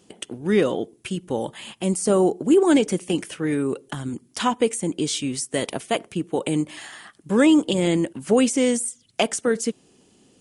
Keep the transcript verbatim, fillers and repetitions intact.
real people. And so we wanted to think through um, topics and issues that affect people and bring in voices, experts,